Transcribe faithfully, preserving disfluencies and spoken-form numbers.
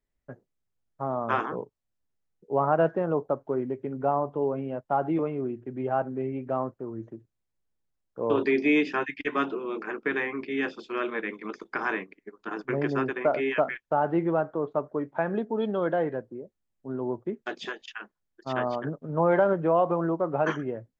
हाँ, हाँ तो वहाँ रहते हैं लोग सब कोई, लेकिन गांव तो वही है, शादी वही हुई थी, बिहार में ही गांव से हुई थी। तो तो दीदी शादी के बाद अ, घर पे रहेंगी या ससुराल में रहेंगी, मतलब कहाँ रहेंगी, मतलब हस्बैंड नहीं के नहीं, साथ सा, रहेंगी या सा, फिर? शादी के बाद तो सब कोई, फैमिली पूरी नोएडा ही रहती है उन लोगों की। अच्छा अच्छा अच्छा हाँ, अच्छा। नो- नोएडा में जॉब है, उन लोगों का घर भी है।